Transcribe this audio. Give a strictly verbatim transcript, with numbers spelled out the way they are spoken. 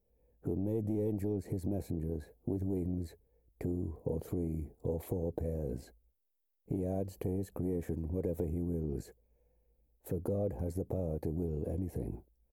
who made the angels his messengers with wings, two or three or four pairs. He adds to his creation whatever he wills, for God has the power to will anything,